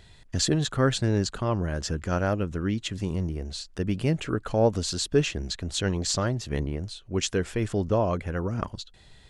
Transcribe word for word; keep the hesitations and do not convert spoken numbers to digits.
As soon as Carson and his comrades had got out of the reach of the Indians, they began to recall the suspicions concerning signs of Indians which their faithful dog had aroused.